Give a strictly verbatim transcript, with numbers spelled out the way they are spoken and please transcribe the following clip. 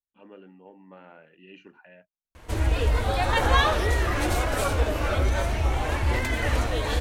امل ان هم يعيشوا الحياه.